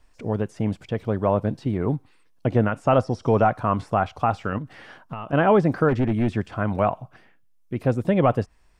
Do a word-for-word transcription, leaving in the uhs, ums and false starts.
or that seems particularly relevant to you. Again, that's side hustle school dot com slash classroom. Uh, and I always encourage you to use your time well, because the thing about this